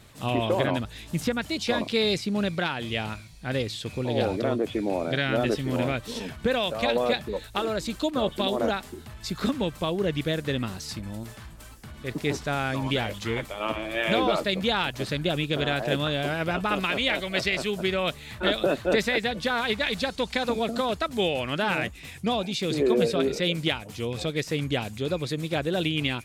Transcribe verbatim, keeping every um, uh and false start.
Oh, grande, insieme a te c'è no. anche Simone Braglia adesso collegato. Oh, grande Simone, grande, grande Simone. Simone. Però Ciao, ca- ca- allora siccome Ciao, ho paura Simone. siccome ho paura di perdere Massimo perché sta in no, viaggio eh, no, eh, no esatto. sta in viaggio sta in viaggio mica per altre eh, eh, mamma mia come sei subito eh, te sei già, hai già toccato qualcosa, sta buono dai. No, dicevo, siccome so, sei in viaggio, so che sei in viaggio, dopo se mi cade la linea